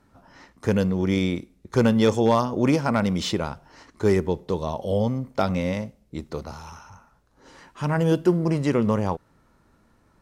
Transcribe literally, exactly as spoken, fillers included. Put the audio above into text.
그는 우리 그는 여호와 우리 하나님이시라. 그의 법도가 온 땅에 있도다. 하나님이 어떤 분인지를 노래하고